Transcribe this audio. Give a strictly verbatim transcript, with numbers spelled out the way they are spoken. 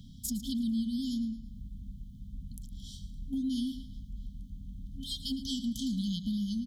จะพิมพ์วันนี้หรือยังรู้ไหมเรื่องนี้มันกลายเป็นข่าวใหญ่ไปแล้ว